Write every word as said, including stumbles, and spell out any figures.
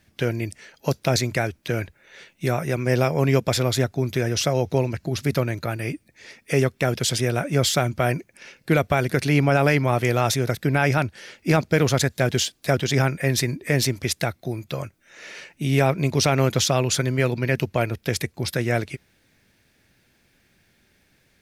niin ottaisin käyttöön. Ja, ja meillä on jopa sellaisia kuntia, jossa O kolme kuusikymmentäviisi ei, ei ole käytössä siellä jossain päin. Kyläpäälliköt liimaa ja leimaa vielä asioita. Kyllä nämä ihan, ihan perusasiat täytyisi, täytyisi ihan ensin, ensin pistää kuntoon. Ja niin kuin sanoin tuossa alussa, niin mieluummin etupainotteisesti kuin sitä jälki.